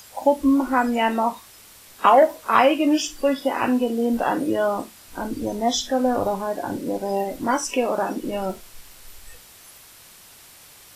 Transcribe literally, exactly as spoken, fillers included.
Gruppen haben ja noch auch eigene Sprüche angelehnt an ihr, an ihr Näschkerle oder halt an ihre Maske oder an ihr